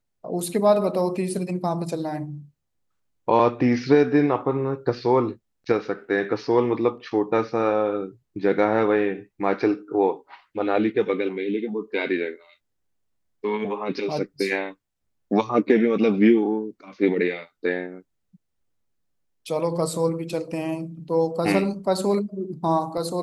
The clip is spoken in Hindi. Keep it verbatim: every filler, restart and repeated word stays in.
उसके बाद बताओ तीसरे दिन कहाँ पे चलना है। और तीसरे दिन अपन कसोल चल सकते हैं। कसोल मतलब छोटा सा जगह है वही, हिमाचल वो मनाली के बगल में ही, लेकिन बहुत प्यारी जगह है। तो वहां चल सकते अच्छा, हैं। वहां के भी मतलब व्यू काफी बढ़िया आते हैं। चलो कसोल भी चलते हैं तो कसल हम्म। कसोल। हाँ कसोल